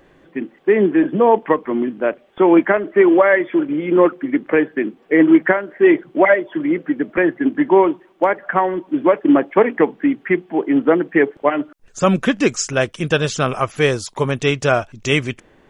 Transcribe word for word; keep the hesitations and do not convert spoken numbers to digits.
Then there's no problem with that. So we can't say why should he not be the president, and we can't say why should he be the president, because what counts is what the majority of the people in ZANU-P F want. Some critics, like international affairs commentator David